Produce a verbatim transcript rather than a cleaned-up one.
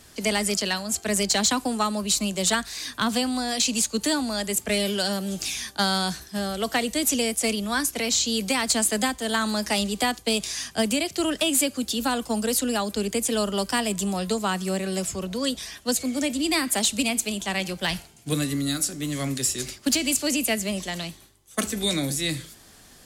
De la zece la unsprezece, așa cum v-am obișnuit deja, avem și discutăm despre uh, uh, localitățile țării noastre și de această dată l-am ca invitat pe uh, directorul executiv al Congresului Autorităților Locale din Moldova, Viorel Furdui. Vă spun bună dimineața și bine ați venit la Radio Play. Bună dimineața, bine v-am găsit. Cu ce dispoziție ați venit la noi? Foarte bună, o zi